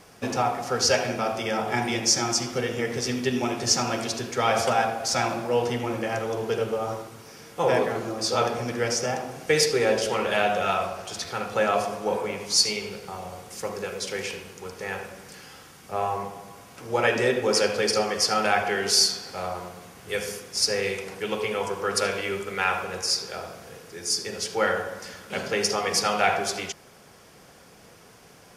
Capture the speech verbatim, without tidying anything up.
To talk for a second about the uh, ambient sounds he put in here, because he didn't want it to sound like just a dry, flat, silent world. He wanted to add a little bit of uh, oh, background noise, so I'll let him address that. Basically, I just wanted to add, uh, just to kind of play off of what we've seen uh, from the demonstration with Dan. Um, what I did was I placed automated sound actors. Um, if, say, you're looking over a bird's eye view of the map and it's, uh, it's in a square, I placed automated sound actors to each